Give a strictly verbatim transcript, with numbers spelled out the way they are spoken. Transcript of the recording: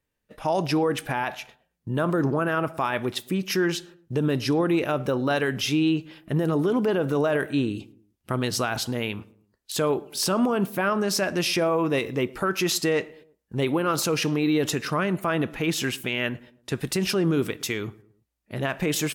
Paul George patch, numbered one out of five, which features the majority of the letter G and then a little bit of the letter E from his last name. So someone found this at the show, they, they purchased it, and they went on social media to try and find a Pacers fan to potentially move it to. And that Pacers